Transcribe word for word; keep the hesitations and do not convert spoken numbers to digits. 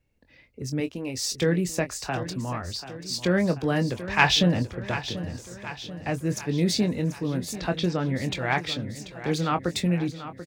is making a sturdy sextile to Mars, stirring a blend of passion and productiveness. As this Venusian influence touches on your interactions, there's an opportunity